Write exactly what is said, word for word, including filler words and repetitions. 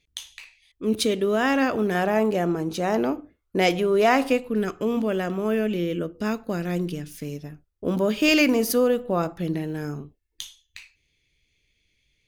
Mche duara una rangi ya manjano na juu yake kuna umbo la moyo lililopakwa rangi ya fedha. Umbo hili ni zuri kwa wapendanao.